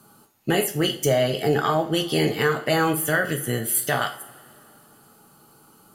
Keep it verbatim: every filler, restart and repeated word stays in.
Most weekday and all weekend outbound services stop